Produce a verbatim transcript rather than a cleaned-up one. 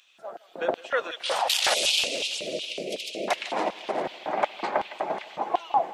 I'm sure that